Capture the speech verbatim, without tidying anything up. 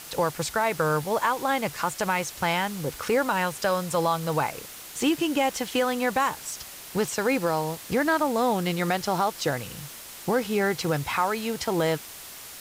or prescriber will outline a customized plan with clear milestones along the way, so you can get to feeling your best. With Cerebral, you're not alone in your mental health journey. We're here to empower you to live